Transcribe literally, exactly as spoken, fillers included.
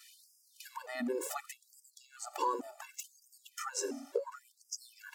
when they had been inflicted upon them by the present order.